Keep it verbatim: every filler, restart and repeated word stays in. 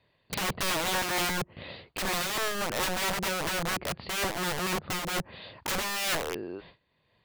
kann ich dir auch in meinen Kanälen äh, mal wieder einen Weg erzählen, in einer anderen Folge. Aber